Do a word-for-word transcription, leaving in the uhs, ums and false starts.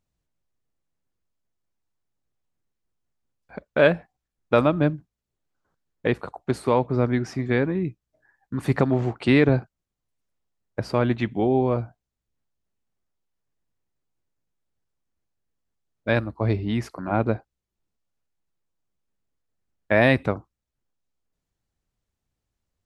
É, dá na mesma. Aí fica com o pessoal, com os amigos se vendo e não fica muvuqueira, é só ali de boa, né? Não corre risco, nada. É, então.